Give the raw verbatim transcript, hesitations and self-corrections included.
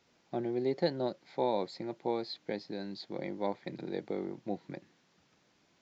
on A related note four of Singapore's presidents were involved in the Labour Movement